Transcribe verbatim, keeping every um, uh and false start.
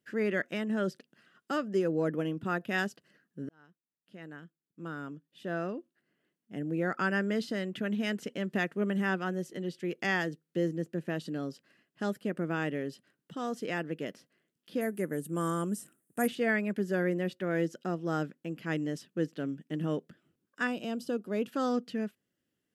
creator and host of the award-winning podcast, The Canna Mom Show. And we are on a mission to enhance the impact women have on this industry as business professionals, healthcare providers, policy advocates, caregivers, moms, by sharing and preserving their stories of love and kindness, wisdom, and hope. I am so grateful to have